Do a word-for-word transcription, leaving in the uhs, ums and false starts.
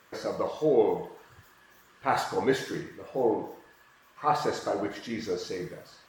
of the whole Paschal mystery, the whole process by which Jesus saved us.